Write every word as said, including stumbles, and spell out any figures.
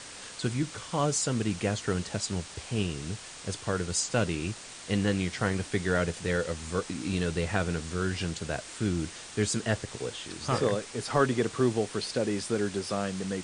So if you cause somebody gastrointestinal pain as part of a study, and then you're trying to figure out if they're aver- you know they have an aversion to that food, there's some ethical issues. Huh. So it's hard to get approval for studies that are designed to make